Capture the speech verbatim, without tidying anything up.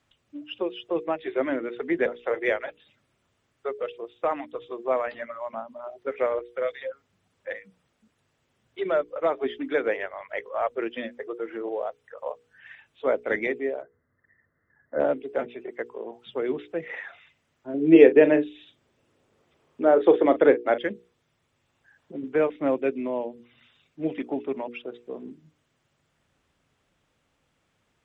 Što, što znači za mene da sam bio Australijanec, zato što samo to sozdavanje na ona na država Australije e, ima različni gledanja na nego Aborigine tako doživljavati kao svoja tragedija. Britanci kako svoj uspeh. Ние денес на сосема трет начин дел сме од едно мултикултурно општество.